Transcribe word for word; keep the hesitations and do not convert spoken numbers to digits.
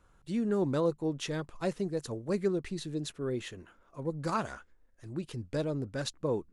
Do you know, Melek, old chap, I think that's a regular piece of inspiration. A regatta, and we can bet on the best boat.